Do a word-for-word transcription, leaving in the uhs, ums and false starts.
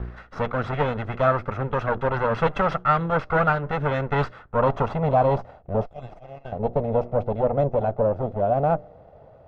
Se consigue identificar a los presuntos autores de los hechos, ambos con antecedentes por hechos similares, los cuales fueron detenidos posteriormente. La Colaboración Ciudadana